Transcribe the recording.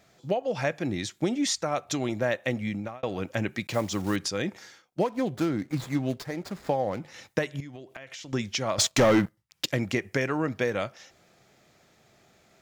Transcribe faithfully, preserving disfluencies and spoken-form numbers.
what will happen is when you start doing that and you nail it and it becomes a routine, what you'll do is you will tend to find that you will actually just go and get better and better